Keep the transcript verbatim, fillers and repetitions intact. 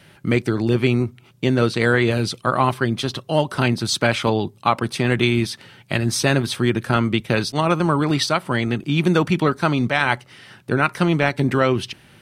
make their living in those areas are offering just all kinds of special opportunities and incentives for you to come, because a lot of them are really suffering. And even though people are coming back, they're not coming back in droves.